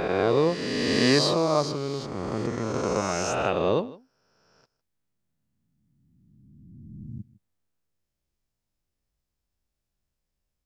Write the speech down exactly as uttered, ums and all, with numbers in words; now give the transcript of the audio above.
Más o menos. ¿Has tardado?